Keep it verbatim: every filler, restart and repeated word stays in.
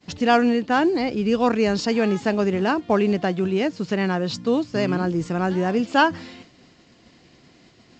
Ostiral honetan, eh, Irigorrian saioan izango direla, Polin eta Julie, zuzenen abestuz, eh, emanaldi, zemanaldi dabiltza.